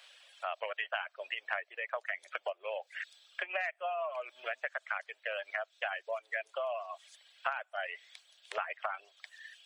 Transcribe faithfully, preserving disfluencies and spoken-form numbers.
ประวัติศาสตร์ของทีมไทยที่ได้เข้าแข่งฟุตบอลโลกครึ่งแรกก็เหมือนจะขาดขาดเกินๆครับจ่ายบอลกันก็พลาดไปหลายครั้ง